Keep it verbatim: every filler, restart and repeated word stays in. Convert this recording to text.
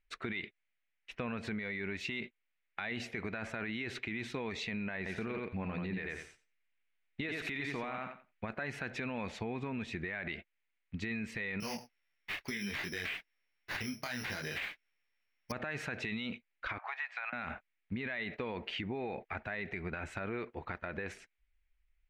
作り、人の罪を許し、愛してくださるイエス・キリストを信頼する者にです。イエス・キリストは私たちの創造主であり、人生の救い主です。審判者です。私たちに確実な未来と希望を与えてくださるお方です。